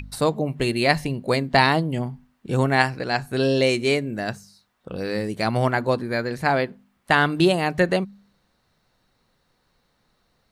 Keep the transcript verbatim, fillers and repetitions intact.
cumpliría cincuenta años y es una de las leyendas. Le dedicamos una gotita del saber. También antes de